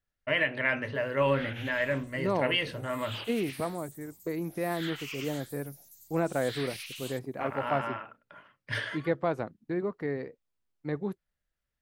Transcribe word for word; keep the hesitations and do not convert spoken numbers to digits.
No eran grandes ladrones ni nada, eran medios No, traviesos nada más. sí, vamos a decir veinte años que querían hacer una travesura, se podría decir, algo fácil. Ah, ¿Y qué pasa? Yo digo que me gusta,